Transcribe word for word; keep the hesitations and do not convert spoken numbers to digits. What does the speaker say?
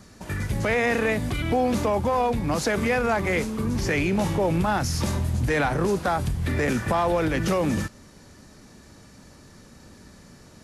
P R punto com. No se pierda que seguimos con más de la ruta del pavo al lechón.